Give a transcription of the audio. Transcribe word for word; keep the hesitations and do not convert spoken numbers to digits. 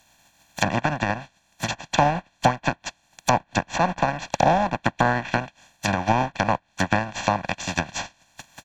And even there, Mister Tong pointed out that sometimes all the preparation in the world cannot prevent some accidents.